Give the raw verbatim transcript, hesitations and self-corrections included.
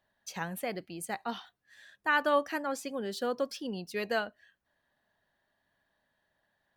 强赛的比赛哦，大家都看到新闻的时候都替你觉得